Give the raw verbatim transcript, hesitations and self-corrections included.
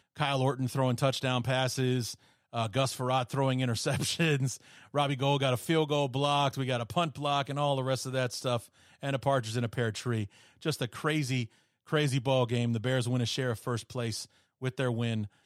Kyle Orton throwing touchdown passes, uh, Gus Frerotte throwing interceptions, Robbie Gould got a field goal blocked, we got a punt block, and all the rest of that stuff, and a partridge in a pear tree. Just a crazy, crazy ball game. The Bears win a share of first place with their win